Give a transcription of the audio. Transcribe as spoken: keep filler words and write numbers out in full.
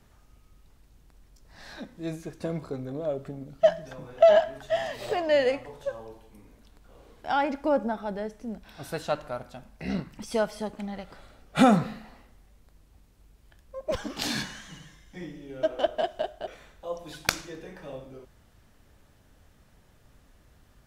ეს ჩემხონდა მე არ ფინდა фенерик а и год находась ты все шат короче все все фенерик я алпуш пикете калды